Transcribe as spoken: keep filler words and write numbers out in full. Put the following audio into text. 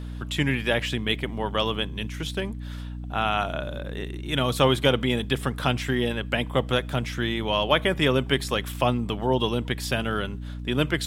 opportunity to actually make it more relevant and interesting. Uh, you know, it's always got to be in a different country and it bankrupt that country. Well, why can't the Olympics like fund the World Olympic Center, and the Olympics